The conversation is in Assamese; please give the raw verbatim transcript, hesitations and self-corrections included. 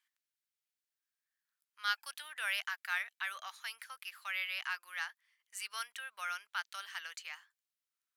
মাকুটোৰ দৰে আকাৰ আৰু অসংখ্য কেশৰেৰে আগুৰা জীৱনটোৰ বৰণ পাতল হালধীয়া।